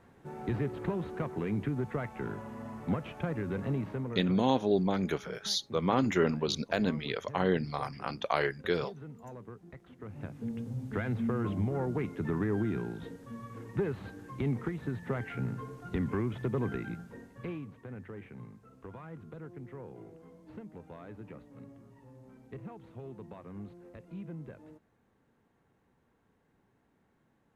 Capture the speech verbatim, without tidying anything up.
is its close coupling to the tractor, much tighter than any similar... In Marvel Mangaverse, the Mandarin was an enemy of Iron Man and Iron Girl. Oliver extra heft transfers more weight to the rear wheels. This increases traction, improves stability, aids penetration, provides better control, simplifies adjustment. It helps hold the bottoms at even depth.